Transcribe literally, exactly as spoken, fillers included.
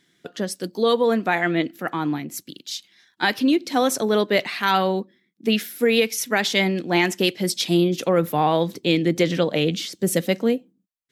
just the global environment for online speech. Uh, can you tell us a little bit how the free expression landscape has changed or evolved in the digital age specifically?